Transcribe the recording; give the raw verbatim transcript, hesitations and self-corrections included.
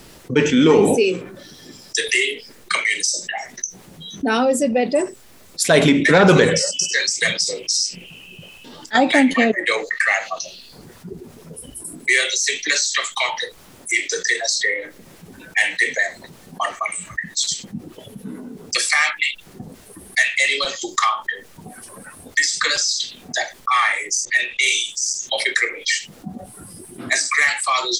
a bit low. I see. The day communism died. Now is it better? Slightly, rather better. I can't hear you. We are the simplest of cotton, eat the thinnest air, and depend on money markets. The family and anyone who counted discussed the eyes and days of a cremation. As grandfathers